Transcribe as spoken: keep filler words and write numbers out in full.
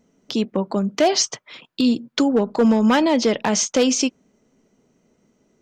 equipo con Test y tuvo como mánager a Stacey